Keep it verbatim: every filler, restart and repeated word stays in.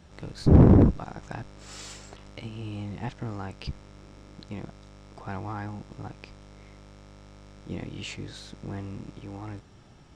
goes by like that. And after like, you know, quite a while, like, you know, you choose when you want to